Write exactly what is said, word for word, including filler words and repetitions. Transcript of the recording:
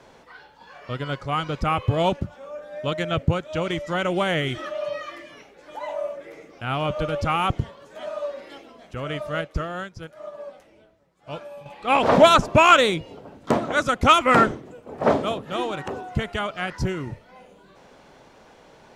Looking to climb the top rope. Looking to put Jody Fred away. Now up to the top. Jody Fred turns and oh, oh cross body. There's a cover. No, no, and a kick out at two.